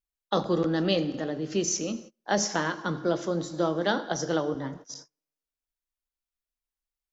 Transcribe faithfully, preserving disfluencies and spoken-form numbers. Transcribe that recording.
El coronament de l'edifici es fa amb plafons d'obra esglaonats.